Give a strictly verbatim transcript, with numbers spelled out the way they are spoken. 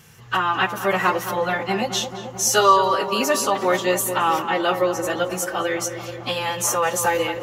Um, I prefer to have a fuller image. So these are so gorgeous. Um, I love roses. I love these colors. And so I decided